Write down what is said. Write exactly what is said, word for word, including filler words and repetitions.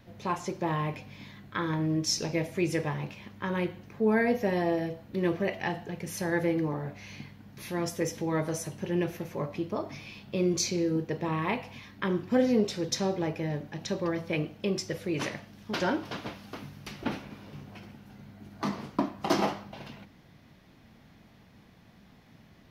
plastic bag and like a freezer bag, and I pour the, you know, put it at like a serving, or for us there's four of us, I put enough for four people, into the bag and put it into a tub, like a, a tub or a thing, into the freezer. Hold on.